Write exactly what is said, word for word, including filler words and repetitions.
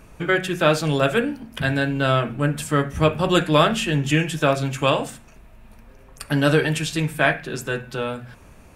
November two thousand eleven, and then uh, went for a public launch in June two thousand twelve. Another interesting fact is that uh,